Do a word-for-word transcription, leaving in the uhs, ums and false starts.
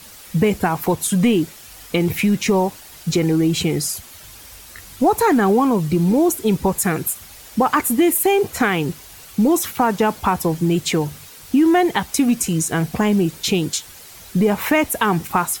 better for today and future generations. Water now one of the most important, but at the same time, most fragile part of nature. Human activities and climate change, they affect am fast